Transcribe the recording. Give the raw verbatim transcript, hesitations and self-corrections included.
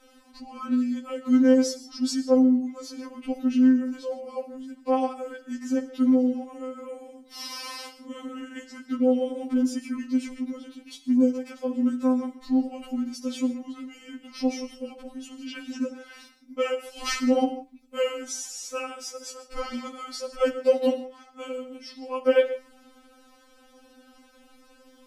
Joanie, la connaisse, je sais pas où, moi c'est les retours que j'ai eu, les endroits où vous n'êtes pas euh, exactement, euh, euh, exactement en pleine sécurité, surtout moi j'ai des petites lunettes à quatre heures du matin pour retrouver des stations où vous avez deux chances sur trois pour qu'ils soient déjà vides. Ben franchement, euh, ça, ça, ça peut, euh, ça peut être tentant, euh, je vous rappelle.